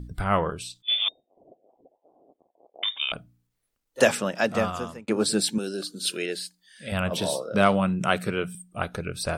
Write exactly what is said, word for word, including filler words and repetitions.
the powers. But, definitely, I definitely um, think it was the smoothest and sweetest. And I just that one, I could have, I could have sat